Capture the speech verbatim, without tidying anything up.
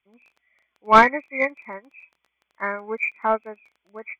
One is the intent, uh, which tells us which